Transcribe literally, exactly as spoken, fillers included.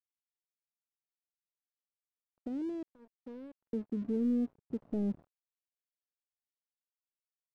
Самое большое произведение стихов.